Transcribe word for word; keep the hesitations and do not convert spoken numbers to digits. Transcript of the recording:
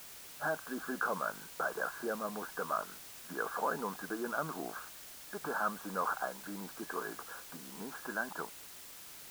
Herzlich willkommen bei der Firma Mustermann. Wir freuen uns über Ihren Anruf. Bitte haben Sie noch ein wenig Geduld. Die nächste Leitung.